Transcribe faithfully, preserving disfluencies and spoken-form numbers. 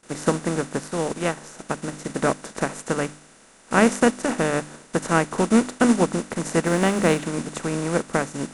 With something of the sort, yes, admitted the doctor testily. I said to her that I couldn't and wouldn't consider an engagement between you at present,